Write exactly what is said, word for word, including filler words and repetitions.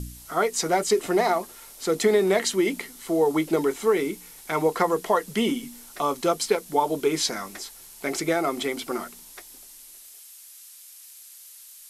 All right, so that's it for now. So tune in next week for week number three, and we'll cover part B of dubstep wobble bass sounds. Thanks again, I'm James Bernard.